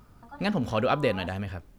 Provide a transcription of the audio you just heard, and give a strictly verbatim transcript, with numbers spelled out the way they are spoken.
งั้นผมขอดูอัปเดตหน่อยได้ไหมครับ